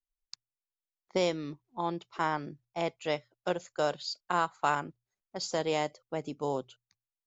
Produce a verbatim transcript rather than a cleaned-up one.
Ddim, ond pan, edrych, wrth gwrs, a phan, ystyried, wedi bod.